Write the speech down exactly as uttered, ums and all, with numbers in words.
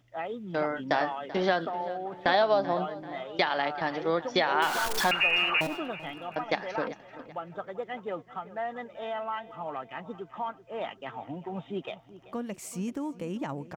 就是咱就像咱要不要从甲来看，就说甲它假设運作嘅一間叫 Command Airline， 後來簡稱叫 Con Air 嘅航空公司嘅。個歷史都幾悠久